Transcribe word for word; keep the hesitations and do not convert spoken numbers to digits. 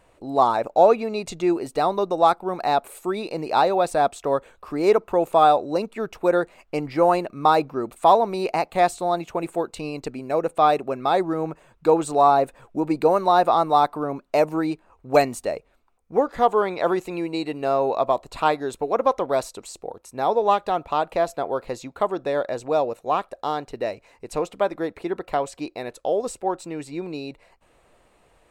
live. All you need to do is download the Locker Room app free in the iOS App Store, create a profile, link your Twitter, and join my group. Follow me at Castellani twenty fourteen to be notified when my room goes live. We'll be going live on Locker Room every Wednesday. We're covering everything you need to know about the Tigers, but what about the rest of sports? Now the Locked On Podcast Network has you covered there as well with Locked On Today. It's hosted by the great Peter Bukowski, and it's all the sports news you need